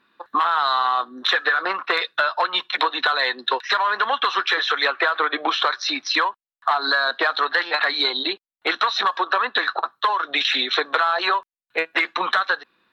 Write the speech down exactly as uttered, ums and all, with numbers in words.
ma c'è veramente eh, ogni tipo di talento. Stiamo avendo molto successo lì al Teatro di Busto Arsizio, al Teatro degli Acaielli, e il prossimo appuntamento è il quattordici febbraio ed è puntata